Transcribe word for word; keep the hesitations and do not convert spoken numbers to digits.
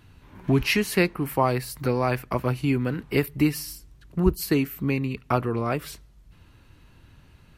Would you sacrifice the life of a human if this would save many other lives?